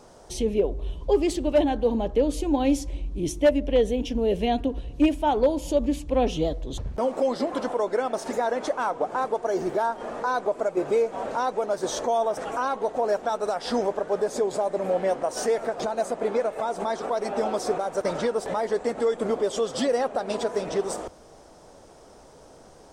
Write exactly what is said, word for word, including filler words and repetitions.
Civil. O vice-governador Matheus Simões esteve presente no evento e falou sobre os projetos. É um conjunto de programas que garante água, água para irrigar, água para beber, água nas escolas, água coletada da chuva para poder ser usada no momento da seca. Já nessa primeira fase, mais de quarenta e uma cidades atendidas, mais de oitenta e oito mil pessoas diretamente atendidas.